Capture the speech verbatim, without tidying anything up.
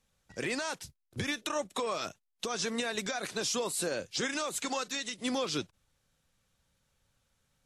Ренат, бери трубку! Тоже мне олигарх нашелся. Жириновскому ответить не может.